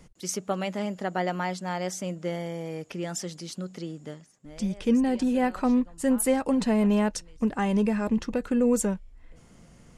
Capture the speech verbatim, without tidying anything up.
Principalmente a gente trabalha mais na área assim de crianças desnutridas. Die Kinder, die herkommen, sind sehr unterernährt und einige haben Tuberkulose.